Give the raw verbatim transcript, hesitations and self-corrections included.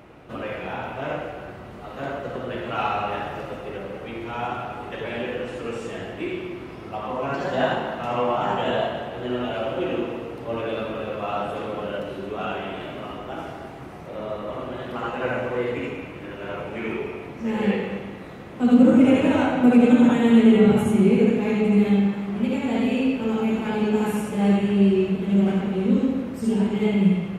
mereka agar agar tetap netral ya, tetap tidak berpihak, independen dan seterusnya. Jadi laporkan saja kalau ada penyelenggara pemilu, kolega-kolega Pak Jokowi dan tujuh hari yang melakukan pelanggaran kode etik penyelenggara pemilu. Nah, Pak Gubernur, kira-kira bagaimana pandangan dari Bapak sendiri terkait dengan ini kan tadi kalau netralitas dari penyelenggara pemilu sudah ada nih.